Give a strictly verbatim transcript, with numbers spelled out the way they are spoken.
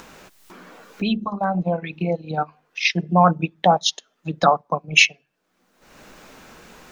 People and their regalia should not be touched without permission.